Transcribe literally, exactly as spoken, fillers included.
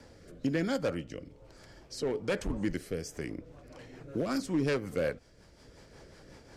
in another region. So that would be the first thing. Once we have that,